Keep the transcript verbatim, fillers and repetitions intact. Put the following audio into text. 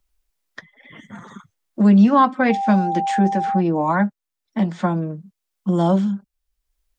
When you operate from the truth of who you are and from love,